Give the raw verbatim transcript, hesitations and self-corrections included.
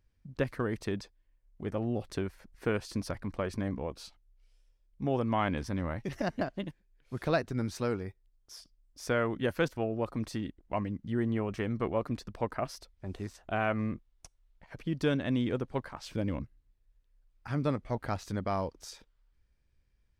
decorated with a lot of first and second place name boards. More than mine is, anyway. We're collecting them slowly. So, yeah, first of all, welcome to, I mean, you're in your gym, but welcome to the podcast. Thank you. Um, have you done any other podcasts with anyone? I haven't done a podcast in about